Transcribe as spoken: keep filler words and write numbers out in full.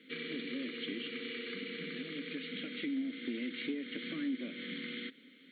Oh, there it is. Now we're just touching off the edge here to find the